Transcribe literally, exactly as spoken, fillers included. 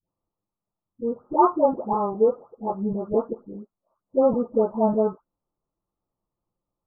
The students are rich at university, so we should handle